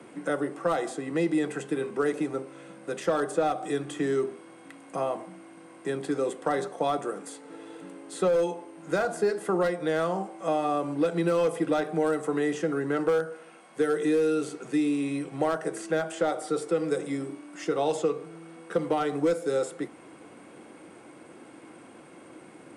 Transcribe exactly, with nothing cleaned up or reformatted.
every price. So you may be interested in breaking the, the charts up into um, into those price quadrants. So that's it for right now. Um, let me know if you'd like more information. Remember, there is the market snapshot system that you should also combine with this.